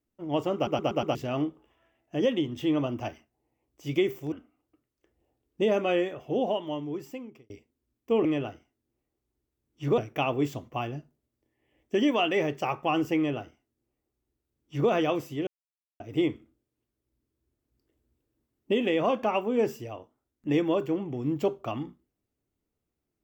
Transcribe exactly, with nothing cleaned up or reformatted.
我想大大大大上係一連串嘅問題，自己苦。你係咪好渴望每星期都領嘅嚟？如果係教會崇拜咧，就抑或你係習慣性嘅嚟？如果係有事咧嚟添，你離開教會嘅時候，你有冇一種滿足感？